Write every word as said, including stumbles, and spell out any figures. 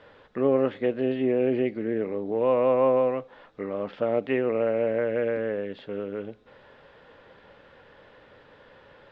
Lorsque tes yeux j'ai cru revoir leur sainte ivresse.